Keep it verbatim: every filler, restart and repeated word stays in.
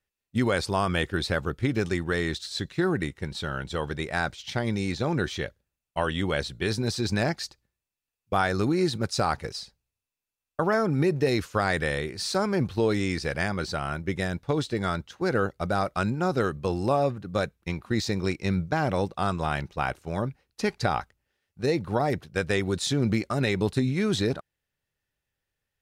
U S lawmakers have repeatedly raised security concerns over the app's Chinese ownership. Are U S businesses next? By Louise Matsakis. Around midday Friday, some employees at Amazon began posting on Twitter about another beloved but increasingly embattled online platform, TikTok. They griped that they would soon be unable to use it.